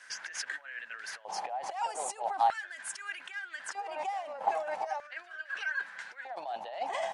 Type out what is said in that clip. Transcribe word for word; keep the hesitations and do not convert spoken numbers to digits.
Just disappointed in the results, guys. That was super fun. Let's do it again. Let's do it again. Let's do it again. Maybe we'll do it again. We're here Monday.